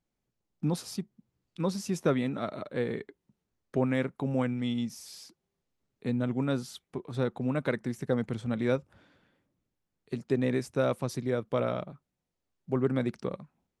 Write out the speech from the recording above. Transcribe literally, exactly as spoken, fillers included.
No sé si, no sé si está bien ah, eh, poner como en mis, en algunas, p- o sea, como una característica de mi personalidad, el tener esta facilidad para volverme adicto